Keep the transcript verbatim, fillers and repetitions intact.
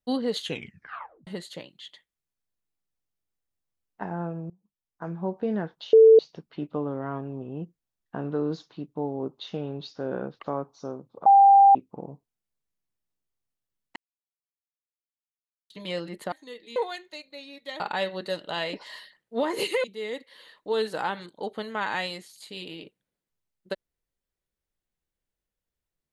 Who has changed? Has changed. Um, I'm hoping I've changed the people around me, and those people will change the thoughts of other people. Me a little. Definitely. One thing that you did, I wouldn't lie. What he did was um open my eyes to